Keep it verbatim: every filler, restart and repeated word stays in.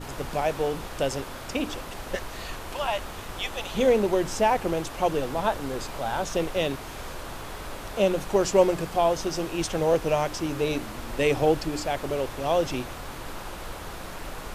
The Bible doesn't teach it. But you've been hearing the word sacraments probably a lot in this class, and and and of course Roman Catholicism, Eastern Orthodoxy, they they hold to a sacramental theology.